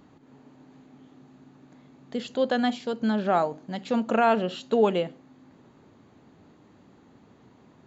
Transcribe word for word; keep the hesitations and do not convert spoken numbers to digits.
ты что то насчет нажал на чем кражи что ли